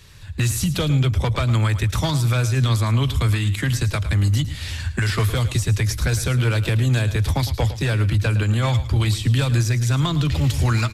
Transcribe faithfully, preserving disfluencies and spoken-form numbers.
Les six tonnes de propane ont été transvasées dans un autre véhicule cet après-midi. Le chauffeur qui s'est extrait seul de la cabine a été transporté à l'hôpital de Niort pour y subir des examens de contrôle.